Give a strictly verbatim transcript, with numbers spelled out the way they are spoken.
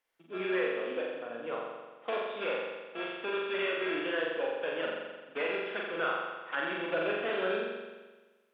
이후에서 이것이 말하며 터치에 보스포러스 해역을 의존할 수 없다면 내륙 철도나 단위 무장을 사용하는